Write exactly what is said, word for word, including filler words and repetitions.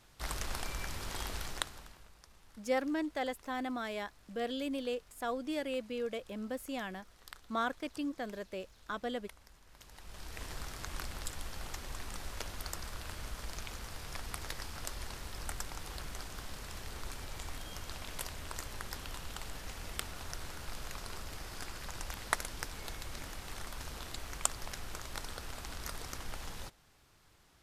German തലസ്ഥാനമായ ബെർലിനിലെ Saudi അറേബ്യയുടെ എംബസിയാണ് marketing തന്ത്രത്തെ അപലപിച്ചത്.